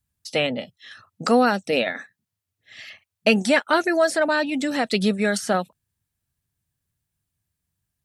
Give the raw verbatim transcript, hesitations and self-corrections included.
Understand it. Go out there. And get, every once in a while, you do have to give yourself